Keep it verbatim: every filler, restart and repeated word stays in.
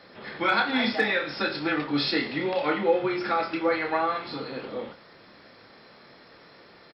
Well, how do you stay in such lyrical shape? You are you always constantly writing rhymes? Or, or?